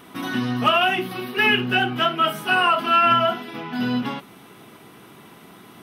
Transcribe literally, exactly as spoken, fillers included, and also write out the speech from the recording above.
Vai sofrer tanta maçada